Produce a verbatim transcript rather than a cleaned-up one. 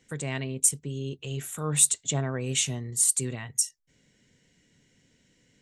for Danny to be a first generation student.